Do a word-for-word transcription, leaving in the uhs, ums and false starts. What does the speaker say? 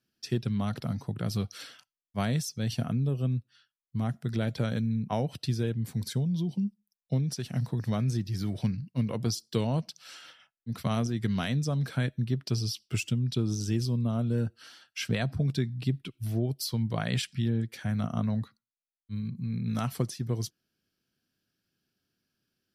im Markt anguckt, also weiß, welche anderen MarktbegleiterInnen auch dieselben Funktionen suchen und sich anguckt, wann sie die suchen und ob es dort quasi Gemeinsamkeiten gibt, dass es bestimmte saisonale Schwerpunkte gibt, wo zum Beispiel, keine Ahnung, ein nachvollziehbares